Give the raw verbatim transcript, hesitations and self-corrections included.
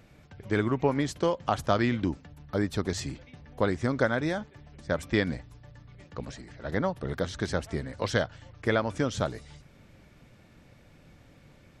Del Grupo Mixto hasta Bildu ha dicho que sí. Coalición Canaria se abstiene. Como si dijera que no, pero el caso es que se abstiene. O sea, que la moción sale.